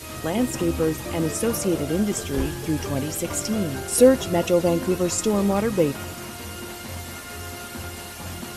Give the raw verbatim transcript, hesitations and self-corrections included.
landscapers, and associated industry through twenty sixteen. Search Metro Vancouver Stormwater Bay